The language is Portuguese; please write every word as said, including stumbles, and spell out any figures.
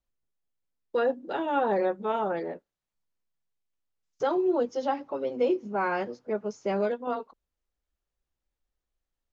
Foi, bora, bora. São muitos, eu já recomendei vários para você. Agora eu vou